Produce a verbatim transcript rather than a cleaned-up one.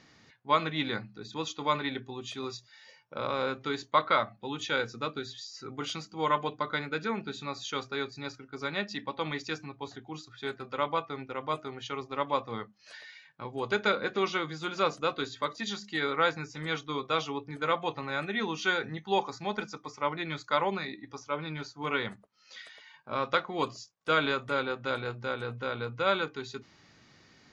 в Unreal. То есть вот что в Unreal получилось. То есть пока получается, да, то есть большинство работ пока не доделано, то есть у нас еще остается несколько занятий, и потом мы, естественно, после курса все это дорабатываем, дорабатываем, еще раз дорабатываем. Вот, это, это уже визуализация, да, то есть фактически разница между даже вот недоработанной Unreal уже неплохо смотрится по сравнению с Короной и по сравнению с ви ар эм. Так вот, далее, далее, далее, далее, далее, далее, то есть это